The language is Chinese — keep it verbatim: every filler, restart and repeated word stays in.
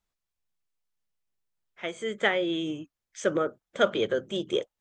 还是在什么特别的地点？